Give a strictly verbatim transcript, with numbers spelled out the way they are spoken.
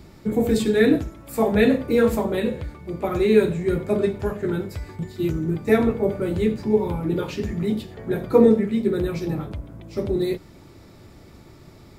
Professionnel, formel et informel. On parlait du public procurement, qui est le terme employé pour les marchés publics ou la commande publique de manière générale. Je crois qu'on est